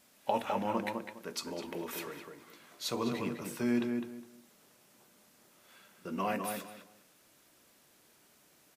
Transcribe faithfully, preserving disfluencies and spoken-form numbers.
odd harmonic that's a multiple of three. So we're looking at the third, the ninth,